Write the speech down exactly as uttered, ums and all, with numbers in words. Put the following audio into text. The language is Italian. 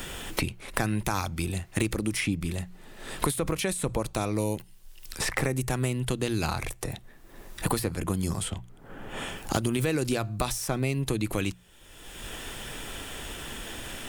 cantabile, riproducibile. Questo processo porta allo screditamento dell'arte, e questo è vergognoso, ad un livello di abbassamento di qualità.